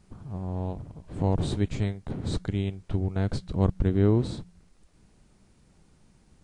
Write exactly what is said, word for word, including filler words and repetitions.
uh, for switching screen to next or previous.